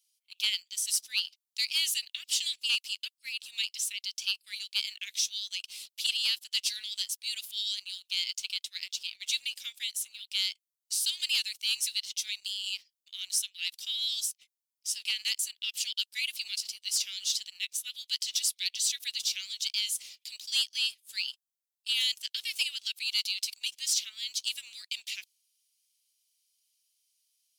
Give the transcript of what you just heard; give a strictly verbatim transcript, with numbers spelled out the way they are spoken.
Again, this is free. There is an optional V I P upgrade you might decide to take where you'll get an actual like P D F of the journal that's beautiful, and you'll get a ticket to our Educate and Rejuvenate conference, and you'll get so many other things. You'll get to join me on some live calls. So again, that's an optional upgrade if you want to take this challenge to the next level, but to just register for the challenge is completely free. And the other thing I would love for you to do to make this challenge even more impactful